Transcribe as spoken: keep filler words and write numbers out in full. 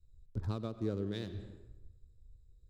But how about the other man?